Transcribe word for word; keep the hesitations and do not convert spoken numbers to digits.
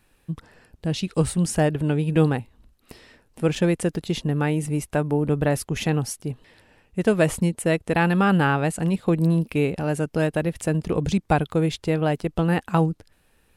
dalších osm set v nových domech. Tvršovice totiž nemají s výstavbou dobré zkušenosti. Je to vesnice, která nemá náves ani chodníky, ale za to je tady v centru obří parkoviště v létě plné aut.